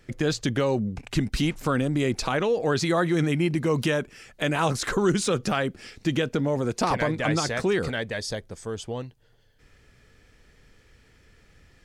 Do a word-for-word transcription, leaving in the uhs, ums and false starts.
like this to go compete for an N B A title, or is he arguing they need to go get an Alex Caruso type to get them over the top? I'm, dissect, I'm not clear. Can I dissect the first one?